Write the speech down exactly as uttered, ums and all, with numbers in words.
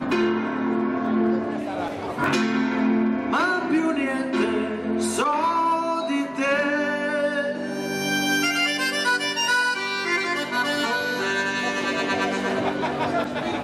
Ma più niente so di te.